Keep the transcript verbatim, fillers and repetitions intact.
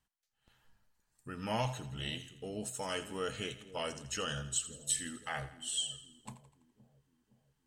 Remarkably, all five were hit by the Giants with two outs.